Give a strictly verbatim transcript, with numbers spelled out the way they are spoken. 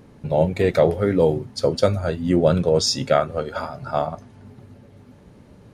朗嘅舊墟路就真係要搵個時間去行下